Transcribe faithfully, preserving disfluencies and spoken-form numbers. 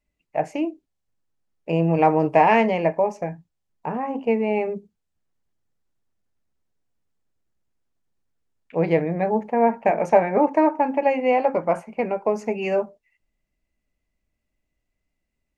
así, en la montaña y la cosa. Ay, qué bien. Oye, a mí me gusta bastante, o sea, a mí me gusta bastante la idea, lo que pasa es que no he conseguido.